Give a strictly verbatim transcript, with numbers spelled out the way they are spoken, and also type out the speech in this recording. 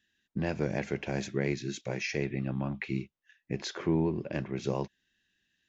Never advertise razors by shaving a monkey, it's cruel and results